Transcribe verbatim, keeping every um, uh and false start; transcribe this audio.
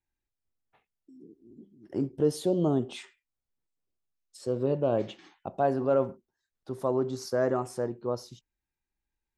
É impressionante. Isso é verdade. Rapaz, agora tu falou de série, uma série que eu assisti.